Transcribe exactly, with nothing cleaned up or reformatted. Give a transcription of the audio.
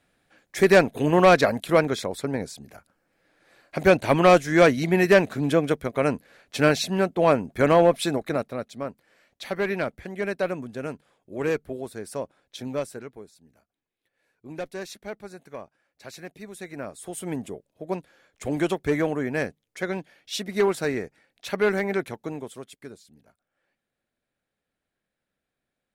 최대한 공론화하지 않기로 한 것이라고 설명했습니다. 한편 다문화주의와 이민에 대한 긍정적 평가는 지난 십 년 동안 변함없이 높게 나타났지만 차별이나 편견에 따른 문제는 올해 보고서에서 증가세를 보였습니다. 응답자의 십팔 퍼센트가 자신의 피부색이나 소수민족 혹은 종교적 배경으로 인해 최근 십이 개월 사이에 차별 행위를 겪은 것으로 집계됐습니다.